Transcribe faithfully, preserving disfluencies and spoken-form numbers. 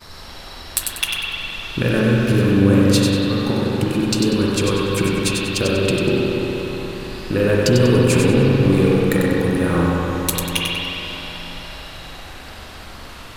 Aneno gin ngwec ma kome tye macol cuc calo tipo lela tye ocung wiye oketo kunyango.